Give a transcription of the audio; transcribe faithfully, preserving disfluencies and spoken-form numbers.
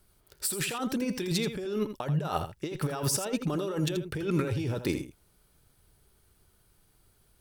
સુશાંતની ત્રીજી ફિલ્મ અડ્ડા એક વ્યાવસાયિક મનોરંજક ફિલ્મ રહી હતી.